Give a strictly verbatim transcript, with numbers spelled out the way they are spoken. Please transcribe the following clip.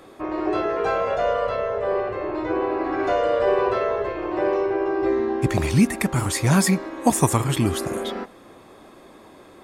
Επιμελείται και παρουσιάζει ο Θοδωρός Λούσταρας.